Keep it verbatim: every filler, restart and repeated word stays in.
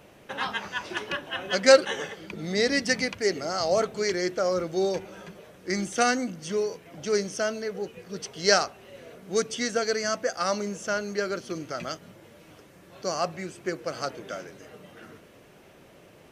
अगर मेरे जगह पे ना और कोई रहता और वो इंसान जो जो इंसान ने वो कुछ किया, वो चीज़ अगर यहाँ पे आम इंसान भी अगर सुनता ना, तो आप भी उस पे ऊपर हाथ उठा देते।